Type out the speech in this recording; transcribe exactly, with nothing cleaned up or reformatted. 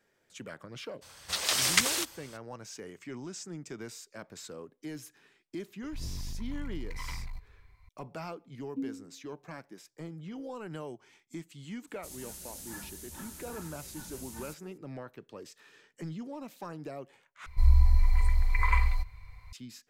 you back on the show. The other thing I want to say, if you're listening to this episode, is if you're serious about your business, your practice, and you want to know if you've got real thought leadership, if you've got a message that would resonate in the marketplace, and you want to find out how